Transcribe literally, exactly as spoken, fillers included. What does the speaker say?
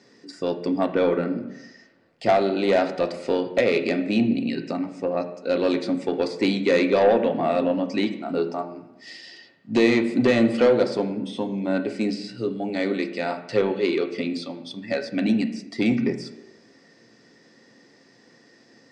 För att de här dåden kallhjärtat för egen vinning, utan för att, eller liksom för att stiga i graderna eller något liknande, utan det, det är en fråga som, som det finns hur många olika teorier kring som, som helst, men inget tydligt.